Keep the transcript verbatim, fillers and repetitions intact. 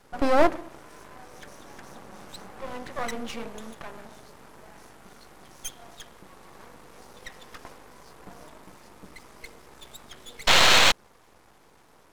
appeared and orange yellow in color.